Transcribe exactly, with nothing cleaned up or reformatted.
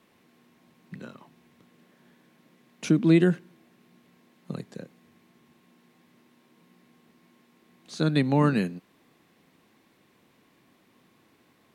No. Troop leader? I like that. Sunday morning.